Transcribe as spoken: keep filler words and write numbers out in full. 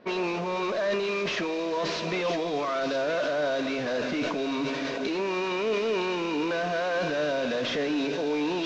منهم أن امشوا واصبروا على آلهتكم إن هذا لشيء